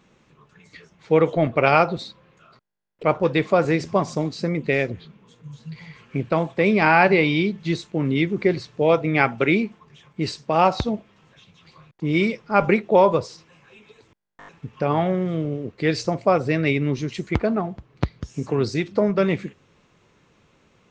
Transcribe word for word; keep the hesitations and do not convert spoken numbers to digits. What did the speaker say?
foram comprados para poder fazer expansão de cemitérios. Então, tem área aí disponível que eles podem abrir espaço e abrir covas. Então, o que eles estão fazendo aí não justifica, não. Inclusive, estão danificando